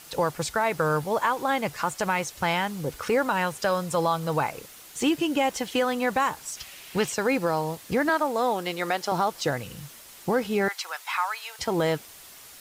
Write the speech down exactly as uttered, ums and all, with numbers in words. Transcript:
or prescriber will outline a customized plan with clear milestones along the way, so you can get to feeling your best. With Cerebral, you're not alone in your mental health journey. We're here to empower you to live